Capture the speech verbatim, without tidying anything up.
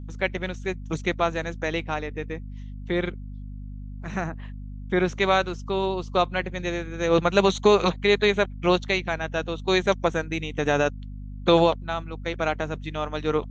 उसका टिफिन उसके उसके पास जाने से पहले ही खा लेते थे। फिर फिर उसके बाद उसको उसको अपना टिफिन दे देते थे। वो- मतलब उसको उसके लिए तो ये सब रोज का ही खाना था, तो उसको ये सब पसंद ही नहीं था ज्यादा। तो वो अपना हम लोग का ही पराठा सब्जी नॉर्मल जो